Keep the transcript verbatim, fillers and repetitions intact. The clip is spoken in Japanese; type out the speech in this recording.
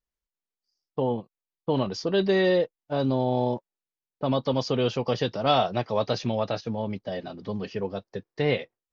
そう、そうなんです。それで、あの、たまたまそれを紹介してたら、なんか私も私もみたいなのどんどん広がってって、